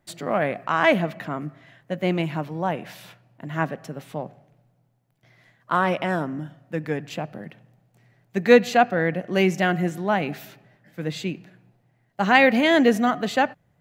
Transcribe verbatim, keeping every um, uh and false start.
destroy. I have come that they may have life and have it to the full. I am the good shepherd. The good shepherd lays down his life for the sheep. The hired hand is not the shepherd,